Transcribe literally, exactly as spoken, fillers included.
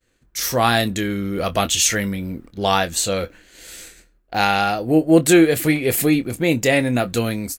try and do a bunch of streaming live. So uh, we'll we'll do if we if we if me and Dan end up doing